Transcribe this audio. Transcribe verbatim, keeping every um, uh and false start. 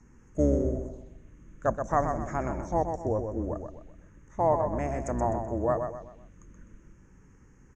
กูกับความสัมพันธ์ของครอบครัวกูพ่อกับแม่จะมองกูว่า